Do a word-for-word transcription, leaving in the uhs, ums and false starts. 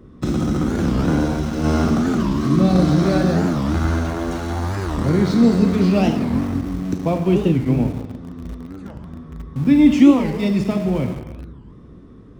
Решил забежать по-быстренькому. Да ничего, я не с тобой.